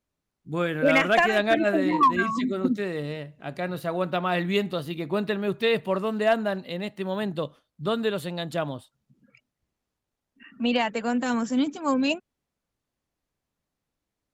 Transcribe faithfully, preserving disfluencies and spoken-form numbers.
Bueno, la Buenas verdad que tardes, dan ganas de, de irse con ustedes, ¿eh? Acá no se aguanta más el viento, así que cuéntenme ustedes por dónde andan en este momento, dónde los enganchamos. Mira, te contamos, en este momento